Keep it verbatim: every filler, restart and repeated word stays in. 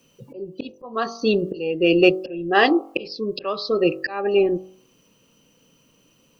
El tipo más simple de electroimán es un trozo de cable en